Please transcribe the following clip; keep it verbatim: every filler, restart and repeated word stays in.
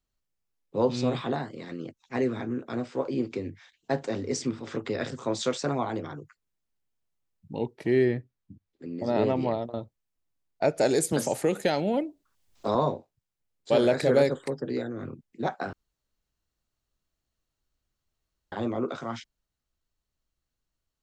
هو امم. بصراحة لا، يعني علي معلول أنا في رأيي يمكن أتقل اسم في أفريقيا آخر خمستاشر سنة هو علي معلول اوكي. انا بالنسبة انا لي يعني. ما انا اتقل اسم في بس افريقيا عموما آه ولا آخر آخر كباك؟ فترة دي يعني معلول لا، علي معلول آخر عشر